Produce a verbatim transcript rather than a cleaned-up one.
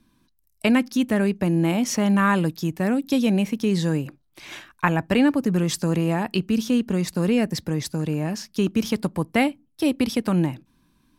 Ένα κύτταρο είπε ναι σε ένα άλλο κύτταρο και γεννήθηκε η ζωή. Αλλά πριν από την προϊστορία υπήρχε η προϊστορία της προϊστορίας και υπήρχε το ποτέ και υπήρχε το ναι.